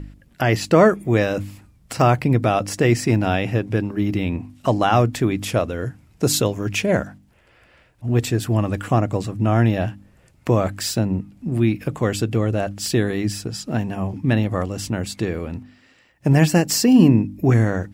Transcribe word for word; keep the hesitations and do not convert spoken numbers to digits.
I start with talking about Stacy and I had been reading aloud to each other The Silver Chair, which is one of the Chronicles of Narnia books. And we, of course, adore that series, as I know many of our listeners do. And, and there's that scene where